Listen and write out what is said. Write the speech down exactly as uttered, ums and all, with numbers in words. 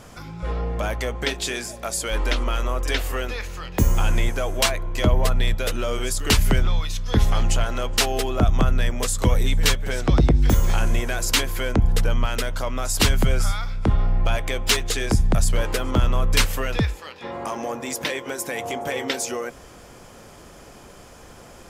Bag of bitches, I swear them man are different. I need a white girl, I need a Lois Griffin. I'm tryna ball like my name was Scottie Pippen. I need that Smithin', the man that come like Smithers. Bag of bitches, I swear them man are different. I'm on these pavements taking payments, you're in